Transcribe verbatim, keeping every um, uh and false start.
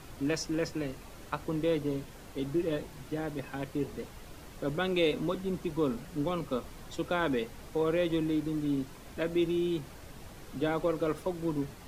les lesle hakkundeje e duɗe jaabi haatirde to bange moƴƴintigol gonka sukaaɓe hoorejo leydi ndi ɗaɓiri jaagorgal faggudu